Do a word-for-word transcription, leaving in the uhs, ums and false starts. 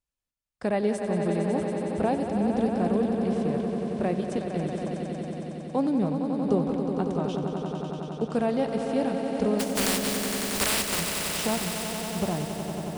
Королевством Валимор правит мудрый король Эфер, правитель эльфов. Он умен, добр, отважен. У короля Эфера трое сыновей: Шарм, Брайт,